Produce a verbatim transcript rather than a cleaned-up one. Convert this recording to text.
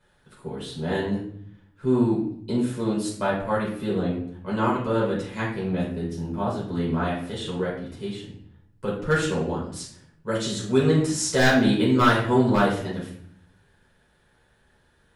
Of course, men who, influenced by party feeling, are not above attacking methods and possibly my official reputation, but personal ones. Wretches willing to stab me in my home life and